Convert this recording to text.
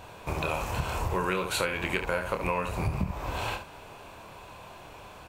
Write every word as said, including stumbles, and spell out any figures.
And uh, we're real excited to get back up north and